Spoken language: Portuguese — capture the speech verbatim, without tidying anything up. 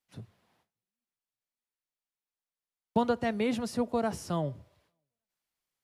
Quando até mesmo seu coração